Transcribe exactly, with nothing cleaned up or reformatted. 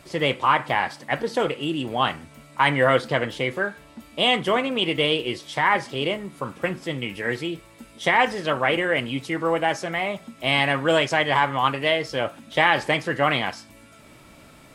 Today podcast, episode eighty-one. I'm your host, Kevin Schaefer, and joining me today is Chaz Hayden from Princeton, New Jersey. Chaz is a writer and YouTuber with S M A, and I'm really excited to have him on today. So, Chaz, thanks for joining us.